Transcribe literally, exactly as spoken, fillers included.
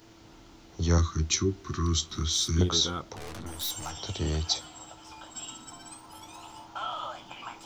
Я хочу просто секс смотреть.